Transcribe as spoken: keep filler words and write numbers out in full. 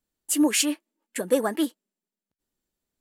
金牧师，准备完毕。